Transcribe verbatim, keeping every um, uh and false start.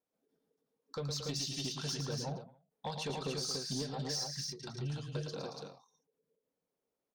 Comme spécifié précédemment, Antiochos Hiérax était un usurpateur.